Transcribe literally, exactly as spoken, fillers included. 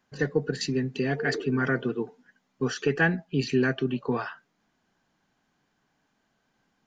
Frantziako presidenteak azpimarratu du, bozketan islaturikoa.